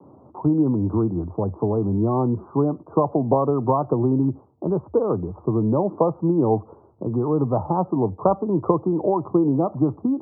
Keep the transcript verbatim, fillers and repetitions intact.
Premium ingredients like filet mignon, shrimp, truffle butter, broccolini, and asparagus for the no-fuss meals, and get rid of the hassle of prepping, cooking, or cleaning up. Just heat